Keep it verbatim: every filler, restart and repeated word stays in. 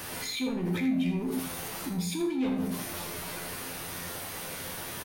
sur le prie-dieu en souriant.